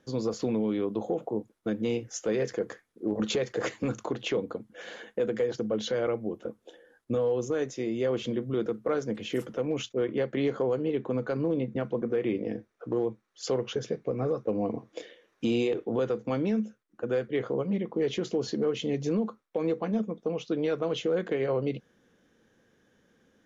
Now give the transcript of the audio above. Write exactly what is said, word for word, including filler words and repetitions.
засунул ее в духовку, над ней стоять, как урчать, как над курчонком. Это, конечно, большая работа. Но, вы знаете, я очень люблю этот праздник еще и потому, что я приехал в Америку накануне Дня Благодарения. Это было сорок шесть лет назад, по-моему. И в этот момент, когда я приехал в Америку, я чувствовал себя очень одинок. Вполне понятно, потому что ни одного человека я в Америке